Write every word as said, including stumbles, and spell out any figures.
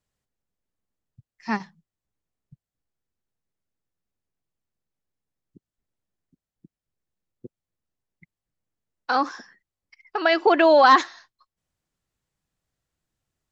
ค่ะเอาทำไมครูดูอ่ะ